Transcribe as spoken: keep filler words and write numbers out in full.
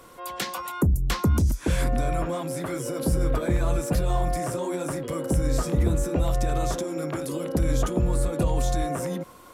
Deine Mom, sie will Sipsip, ey, alles klar und die Sau, ja, sie bückt sich die ganze Nacht, ja, das Stöhnen bedrückt dich. Du musst heute aufstehen, sieben